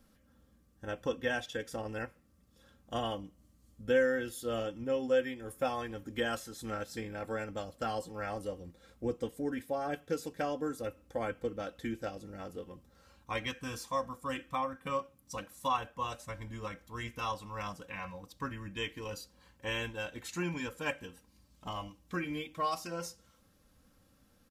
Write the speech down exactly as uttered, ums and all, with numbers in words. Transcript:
and I put gas checks on there. Um, there is uh, no leading or fouling of the gas system I've seen. I've ran about a thousand rounds of them. With the forty-five pistol calibers, I've probably put about two thousand rounds of them. I get this Harbor Freight powder coat. It's like five bucks. I can do like three thousand rounds of ammo. It's pretty ridiculous and uh, extremely effective. Um, pretty neat process.